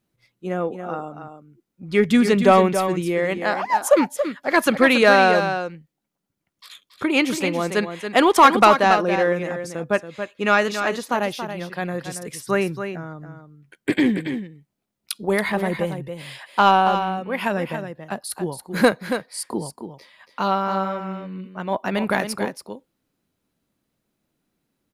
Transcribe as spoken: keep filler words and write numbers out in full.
you know, you know um, um, your do's your and don'ts, don'ts for the year. For the year. And uh, I got some, some I got some I pretty, got some pretty, uh, pretty interesting, pretty interesting ones, ones. And, and we'll talk, and we'll about, talk that about that later in the episode. In the episode. But, but you know, I just, you know, I just thought I should, you know, kind of just explain. Um, um, Where have, where I, have been? I been? Um, where have where I been? Have I been? At school. At school. school. School. Um, I'm I'm in grad I'm in school. Grad school.